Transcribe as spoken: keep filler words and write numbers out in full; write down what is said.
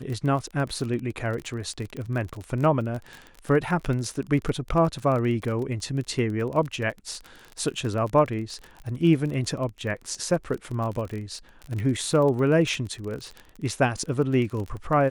is not absolutely characteristic of mental phenomena, for it happens that we put a part of our ego into material objects, such as our bodies, and even into objects separate from our bodies, and whose sole relation to us is that of a legal proprietor.